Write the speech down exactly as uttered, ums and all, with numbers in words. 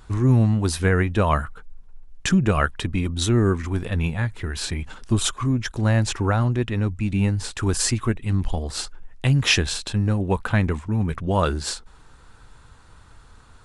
The room was very dark, too dark to be observed with any accuracy, though Scrooge glanced round it in obedience to a secret impulse, anxious to know what kind of room it was.